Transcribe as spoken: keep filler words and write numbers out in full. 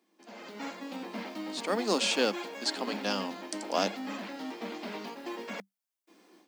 Storm Eagle's ship is coming down. What?